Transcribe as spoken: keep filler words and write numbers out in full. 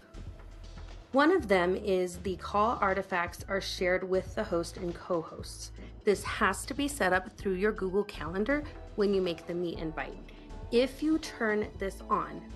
One of them is the call artifacts are shared with the host and co-hosts. This has to be set up through your Google Calendar when you make the meet invite. If you turn this on,